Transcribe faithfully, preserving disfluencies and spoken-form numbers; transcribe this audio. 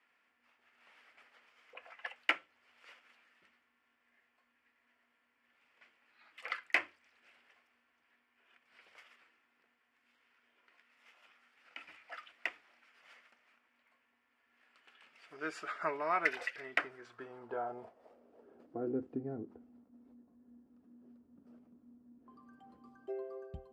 So this, a lot of this painting is being done by lifting out.